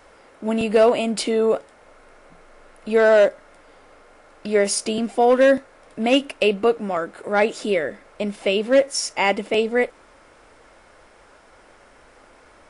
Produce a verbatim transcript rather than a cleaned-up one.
when you go into your your Steam folder, make a bookmark right here in favorites, add to favorite.